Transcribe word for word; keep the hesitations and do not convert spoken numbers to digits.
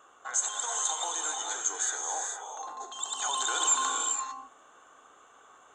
생동 저고리를 입혀주었어요. 겨울은